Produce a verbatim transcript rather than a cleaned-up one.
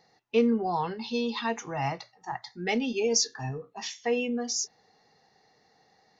In one he had read that many years ago a famous